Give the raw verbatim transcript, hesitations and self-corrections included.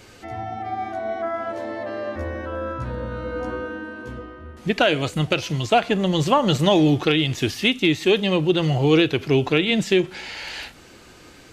Вітаю вас на Першому Західному. З вами знову українці в світі. І сьогодні ми будемо говорити про українців,